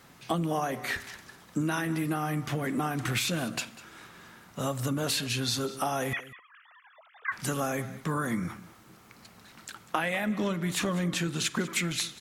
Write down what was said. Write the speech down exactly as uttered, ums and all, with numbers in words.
unlike ninety-nine point nine percent of the messages that I that I bring. I am going to be turning to the scriptures